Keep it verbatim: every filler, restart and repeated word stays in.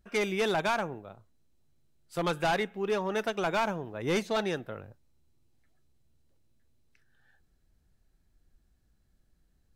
के लिए लगा रहूंगा, समझदारी पूरे होने तक लगा रहूंगा, यही स्वनियंत्रण है।